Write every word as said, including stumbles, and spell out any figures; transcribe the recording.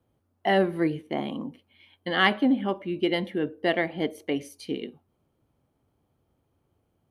everything. And I can help you get into a better headspace too.